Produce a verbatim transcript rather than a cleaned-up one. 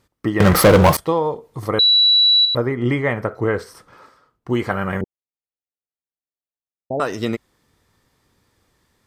πήγαινε φέρε μου αυτό, βρε. Δηλαδή λίγα είναι τα quest που είχαν ένα. Γενικά